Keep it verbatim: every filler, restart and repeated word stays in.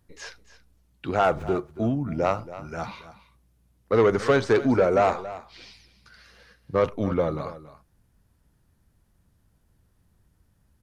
to have the ooh la la. By the way, the French say ooh la la, not ooh la la.